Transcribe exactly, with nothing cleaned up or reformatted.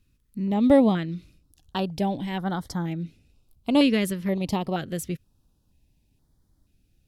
Number one, I don't have enough time. I know you guys have heard me talk about this before.